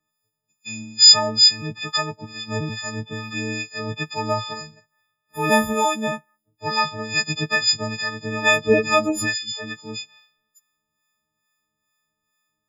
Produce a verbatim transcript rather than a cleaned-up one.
Η σάλση είναι πιο καλοκουρδισμένη φαίνεται εδώ και πολλά χρόνια. Πολλά χρόνια, πολλά χρόνια γιατί και πέρσι ήταν η καλύτερη μέρα που έπρεπε να βοηθήσεις στον κόσμο.